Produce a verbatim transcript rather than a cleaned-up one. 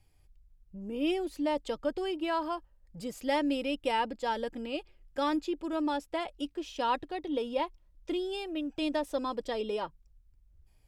में उसलै चकत होई गेआ हा जिसलै मेरे कैब चालक ने कांचीपुरम आस्तै इक शार्टकट लेइयै त्रीहें मिंटें दा समां बचाई लेआ!